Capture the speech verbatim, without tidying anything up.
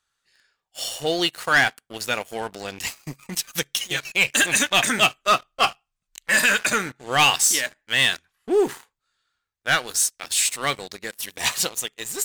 Holy crap, was that a horrible ending to the game. Yep. Ross. Yeah. Man. Whew. That was a struggle to get through that. I was like, is this